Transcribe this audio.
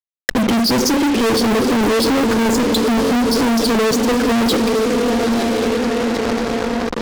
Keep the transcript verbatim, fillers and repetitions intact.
Justification of the foundational concept includes mysterious logic.